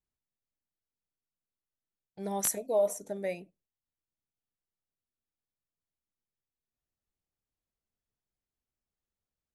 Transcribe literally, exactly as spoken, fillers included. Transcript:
Nossa, eu gosto também.